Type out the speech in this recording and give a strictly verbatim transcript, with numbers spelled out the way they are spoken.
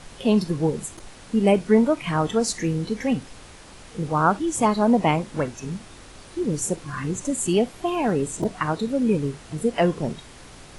came to the woods, he led Brindle Cow to a stream to drink, and while he sat on the bank waiting, he was surprised to see a fairy slip out of a lily as it opened.